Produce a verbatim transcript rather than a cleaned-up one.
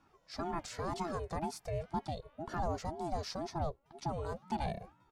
সম্রাট শাহজাহান তার স্ত্রীর প্রতি ভালোবাসা নিদর্শন স্বরূপ চুম্বন দিলেন।